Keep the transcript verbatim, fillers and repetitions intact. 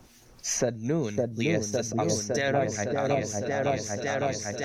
Sed nun li estas aŭstero kaj